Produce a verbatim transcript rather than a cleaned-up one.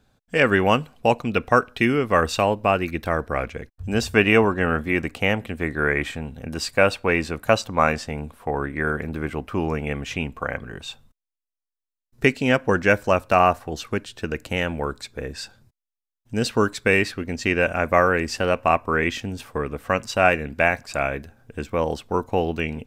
Hey everyone, welcome to part two of our solid body guitar project. In this video we're going to review the cam configuration and discuss ways of customizing for your individual tooling and machine parameters. Picking up where Jeff left off, we'll switch to the cam workspace. In this workspace we can see that I've already set up operations for the front side and back side, as well as work holding